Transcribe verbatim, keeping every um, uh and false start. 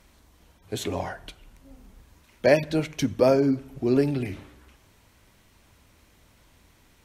his Lord. Better to bow willingly